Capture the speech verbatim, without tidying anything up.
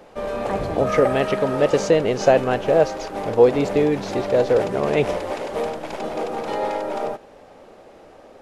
Ultra magical medicine inside my chest. Avoid these dudes. These guys are annoying.